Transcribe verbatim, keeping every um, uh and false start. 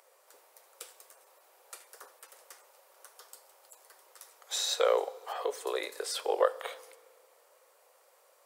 So hopefully this will work.